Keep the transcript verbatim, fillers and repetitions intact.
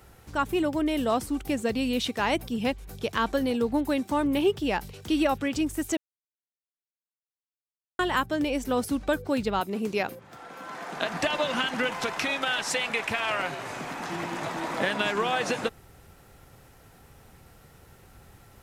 काफी लोगों ने लॉ सूट के जरिए ये शिकायत की है कि एप्पल ने लोगों को इन्फॉर्म नहीं किया कि ये ऑपरेटिंग सिस्टम। एप्पल ने इस लॉ सूट पर कोई जवाब नहीं दिया।